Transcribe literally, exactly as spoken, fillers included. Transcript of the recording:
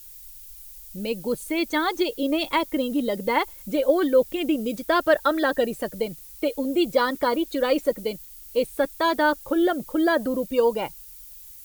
में गुस्से च आं जे इ'नें हैकरें गी लगदा ऐ जे ओह् लोकें दी निजता पर हमला करी सकदे न ते उं'दी जानकारी चुराई सकदे न। एह् सत्ता दा खु'ल्ल म खु'ल्ला दुरूपयोग ऐ।